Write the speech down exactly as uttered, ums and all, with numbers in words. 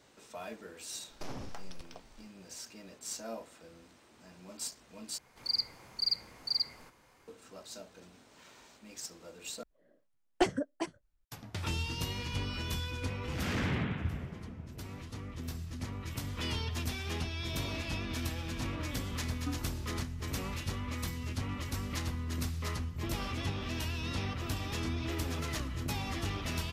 fibers in in the skin itself, and and once once it fluffs up and makes the leather soft.